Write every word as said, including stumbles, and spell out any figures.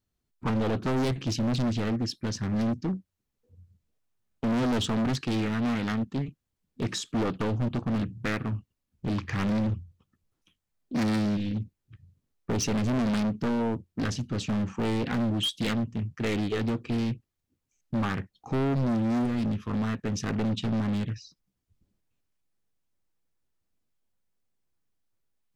Cuando el otro día quisimos iniciar el desplazamiento, uno de los hombres que iban adelante explotó junto con el perro el camino. Y pues en ese momento la situación fue angustiante. Creería yo que marcó mi vida y mi forma de pensar de muchas maneras.